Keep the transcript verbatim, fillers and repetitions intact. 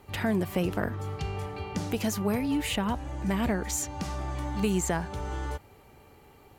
Turn the favor. Because where you shop matters. Visa.